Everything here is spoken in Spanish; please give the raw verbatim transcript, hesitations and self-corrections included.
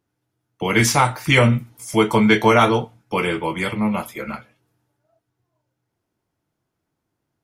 Por esa acción fue condecorado por el Gobierno Nacional.